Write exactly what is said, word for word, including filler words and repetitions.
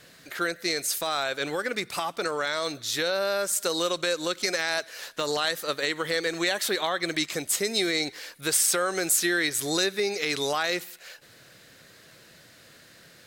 Corinthians five, and we're going to be popping around just a little bit looking at the life of Abraham, and we actually are going to be continuing the sermon series, Living a Life